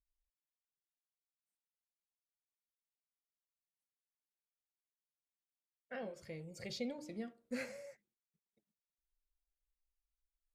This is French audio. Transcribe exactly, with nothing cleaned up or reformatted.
Ah, on serait on serait chez nous, c'est bien.